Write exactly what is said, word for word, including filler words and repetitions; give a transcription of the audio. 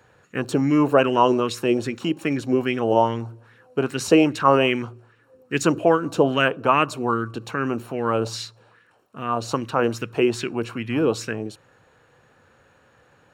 and to move right along those things and keep things moving along. But at the same time, it's important to let God's word determine for us uh, sometimes the pace at which we do those things.